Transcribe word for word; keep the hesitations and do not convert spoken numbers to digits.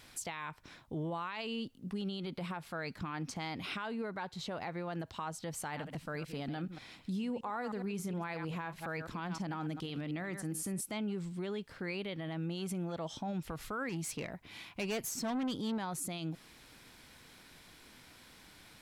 staff, why we needed to have furry content, how you were about to show everyone the positive side of the furry fandom. You are the reason why we have furry content on the Game of Nerds, and since then you've really created an amazing little home for furries here. I get so many emails saying,